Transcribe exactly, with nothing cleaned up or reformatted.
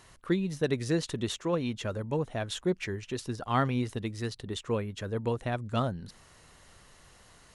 Creeds that exist to destroy each other both have scriptures, just as armies that exist to destroy each other both have guns.